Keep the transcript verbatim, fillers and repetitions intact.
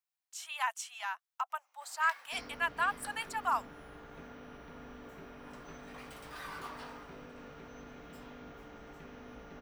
छिया छिया, अपन पोशाक के एना दांत से नहीं चबाऊ।